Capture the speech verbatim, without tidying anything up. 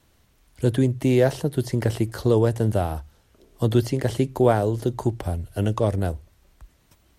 Rydw i'n deall nad wyt ti'n gallu clywed yn dda, ond wyt ti'n gallu gweld y cwpan yn y gornel.